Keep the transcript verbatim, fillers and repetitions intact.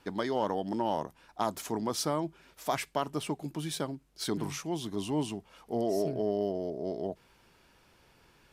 maior ou menor à deformação, faz parte da sua composição, sendo rochoso, gasoso ou, ou, ou, ou